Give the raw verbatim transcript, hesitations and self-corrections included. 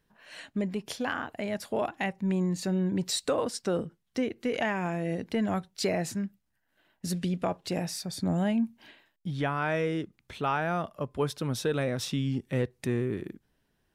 Men det er klart, at jeg tror, at min, sådan, mit ståsted, det, det, er, det er nok jazzen. Altså bebop jazz og sådan noget, ikke? Jeg plejer at bryste mig selv af at sige, at øh,